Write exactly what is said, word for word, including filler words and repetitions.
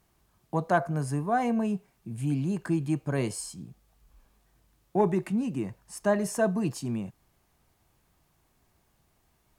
о так называемой Великой депрессии. Обе книги стали событиями,